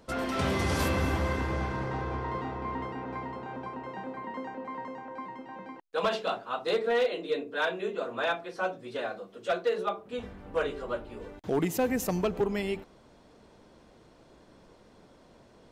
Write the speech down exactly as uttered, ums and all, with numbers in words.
नमस्कार, आप देख रहे हैं इंडियन प्राइम न्यूज और मैं आपके साथ विजय यादव। तो चलते इस वक्त की बड़ी खबर की ओर। ओडिशा के संबलपुर में एक